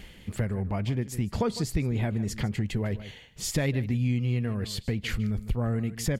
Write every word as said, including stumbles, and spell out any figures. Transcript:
federal budget. It's the closest thing we have in this country to a State of the Union or a speech from the throne, except